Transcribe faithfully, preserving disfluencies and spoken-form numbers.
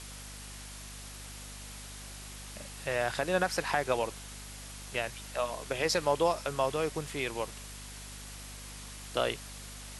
آه، خلينا نفس الحاجة برضو. يعني اه بحيث الموضوع الموضوع يكون فير برضو. طيب.